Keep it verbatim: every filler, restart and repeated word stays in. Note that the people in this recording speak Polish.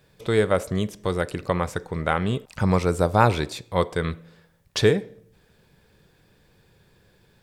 kosztuje Was nic poza kilkoma sekundami, a może zaważyć o tym, czy